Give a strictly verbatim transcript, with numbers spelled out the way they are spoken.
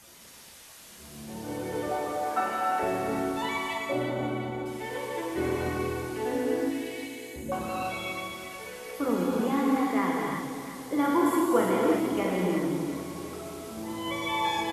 Freudiana Radio, la voz psicoanalítica del mundo.